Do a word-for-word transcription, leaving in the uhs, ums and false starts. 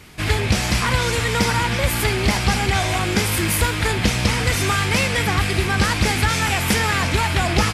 I don't even know what I'm missing yet, but I know I'm missing something. And this is my name, doesn't have to be my life, 'cause I'm like a